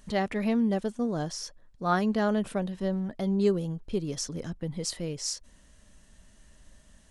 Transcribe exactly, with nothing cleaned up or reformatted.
after him nevertheless, lying down in front of him and mewing piteously up in his face.